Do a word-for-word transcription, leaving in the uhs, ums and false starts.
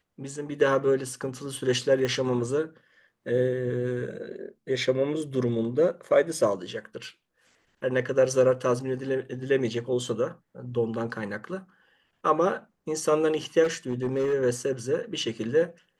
bizim bir daha böyle sıkıntılı süreçler yaşamamızı e, yaşamamız durumunda fayda sağlayacaktır. Her ne kadar zarar tazmin edile- edilemeyecek olsa da dondan kaynaklı. Ama insanların ihtiyaç duyduğu meyve ve sebze bir şekilde